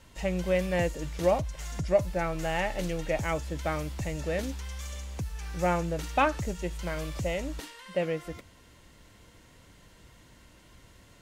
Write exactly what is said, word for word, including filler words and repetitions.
Penguin, there's a drop. Drop down there and you'll get Out of Bounds Penguin. Round the back of this mountain, there is a